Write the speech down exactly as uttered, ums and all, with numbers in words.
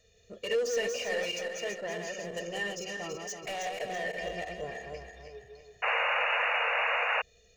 It also carried a program from the now defunct Air America network.